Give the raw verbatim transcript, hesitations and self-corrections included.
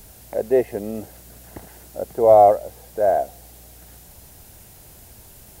addition uh, to our staff.